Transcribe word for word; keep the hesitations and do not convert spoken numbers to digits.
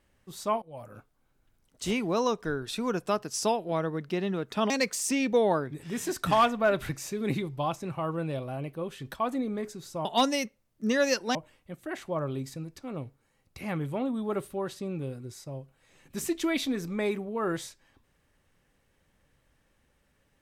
Salt water. Gee willikers, who would have thought that salt water would get into a tunnel? Atlantic seaboard. This is caused by the proximity of Boston Harbor and the Atlantic Ocean, causing a mix of salt on the near the Atlantic and freshwater leaks in the tunnel. Damn, if only we would have foreseen the, the salt. The situation is made worse